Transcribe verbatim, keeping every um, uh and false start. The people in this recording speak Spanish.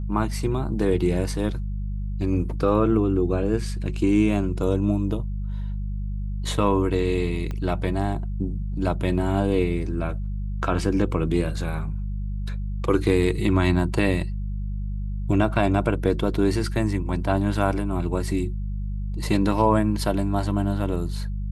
máxima debería de ser en todos los lugares, aquí en todo el mundo, sobre la pena, la pena de la cárcel de por vida. O sea, porque imagínate una cadena perpetua, tú dices que en cincuenta años salen o algo así. Siendo joven salen más o menos a los